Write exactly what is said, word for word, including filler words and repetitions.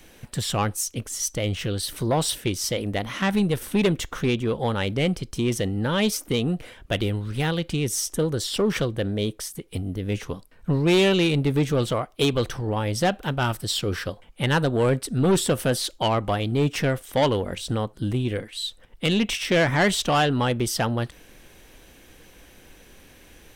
Toussaint's existentialist philosophy, saying that having the freedom to create your own identity is a nice thing, but in reality it's still the social that makes the individual. Rarely individuals are able to rise up above the social. In other words, most of us are by nature followers, not leaders. In literature, hairstyle might be somewhat